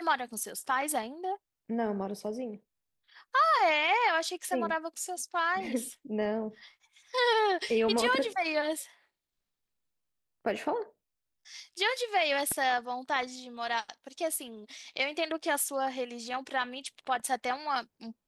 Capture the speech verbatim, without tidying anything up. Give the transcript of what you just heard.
mora com seus pais ainda? Não, eu moro sozinha. Ah, é? Eu achei que você Sim. morava com seus pais. Não. Tem E uma de outra. onde veio essa, Pode falar. de onde veio essa vontade de morar? Porque assim, eu entendo que a sua religião, pra mim, tipo, pode ser até uma, um